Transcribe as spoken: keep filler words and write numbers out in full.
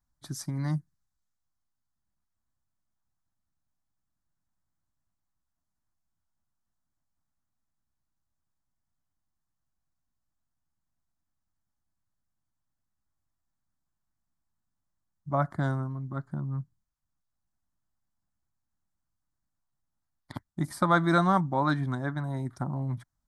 assim, né? Bacana, mano, bacana. E que só vai virando uma bola de neve, né? Então,